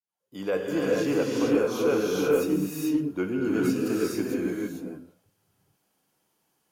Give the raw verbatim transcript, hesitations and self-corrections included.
Il a dirigé la première chaire de médecine de l'université de Göttingen.